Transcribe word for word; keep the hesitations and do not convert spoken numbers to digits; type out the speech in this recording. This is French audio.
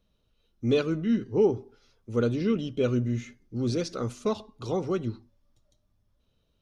Mère Ubu Oh ! voilà du joli, père Ubu, vous estes un fort grand voyou.